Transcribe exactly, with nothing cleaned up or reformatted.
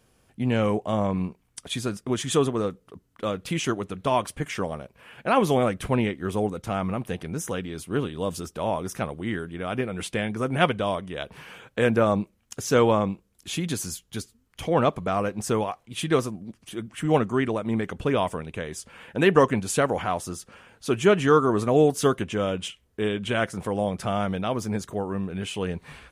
you know, um, she says, well, she shows up with a, a T-shirt with the dog's picture on it. And I was only like twenty-eight years old at the time, and I'm thinking, this lady is really loves this dog. It's kind of weird, you know. I didn't understand because I didn't have a dog yet, and um, so um, she just is just torn up about it, and so I, she doesn't. She, she won't agree to let me make a plea offer in the case. And they broke into several houses. So Judge Yerger was an old circuit judge at Jackson for a long time, and I was in his courtroom initially, and